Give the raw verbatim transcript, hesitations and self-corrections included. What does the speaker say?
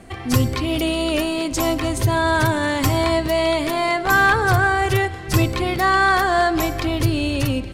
मिठड़े जगसा है व्यवहार, मिठड़ा मिठड़ी